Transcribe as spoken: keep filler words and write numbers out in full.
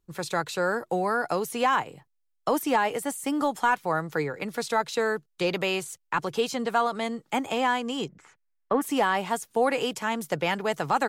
infrastructure, or O C I. O C I is a single platform for your infrastructure, database, application development, and A I needs. O C I has four to eight times the bandwidth of other